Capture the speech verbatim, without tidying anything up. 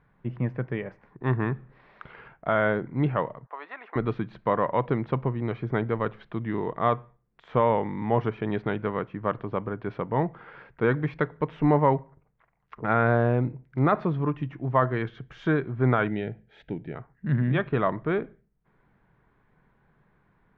Ich niestety jest. Mhm. E, Michał, powiedzieliśmy dosyć sporo o tym, co powinno się znajdować w studiu, a co może się nie znajdować i warto zabrać ze sobą. To jakbyś tak podsumował, e, na co zwrócić uwagę jeszcze przy wynajmie studia? Mhm. Jakie lampy